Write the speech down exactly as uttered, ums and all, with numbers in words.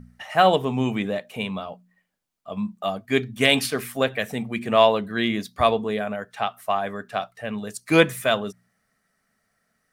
hell of a movie that came out. Um, a good gangster flick, I think we can all agree, is probably on our top five or top ten list. Goodfellas.